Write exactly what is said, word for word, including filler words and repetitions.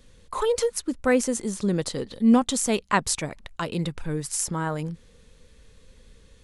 Acquaintance with braces is limited, not to say abstract, I interposed, smiling.